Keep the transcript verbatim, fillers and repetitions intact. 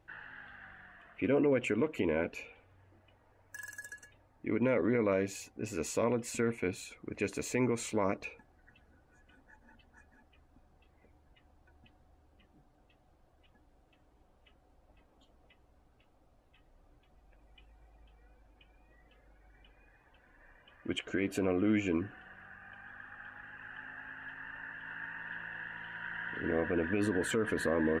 If you don't know what you're looking at, you would not realize this is a solid surface with just a single slot. Which creates an illusion, you know, of an invisible surface almost.